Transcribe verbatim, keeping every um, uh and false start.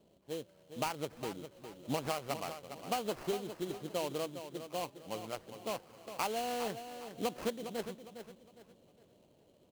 bardzo chcieli. Można za bardzo. Bardzo chcieli, chcieliśmy to odrobić szybko, można szybko, ale no przebieg